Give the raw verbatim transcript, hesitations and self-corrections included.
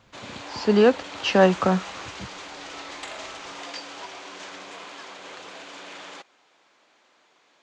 след чайка